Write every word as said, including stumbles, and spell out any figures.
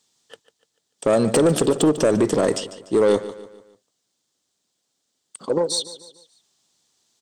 فهنتكلم في اللابتوب بتاع البيت العادي، ايه رأيك؟ خلاص.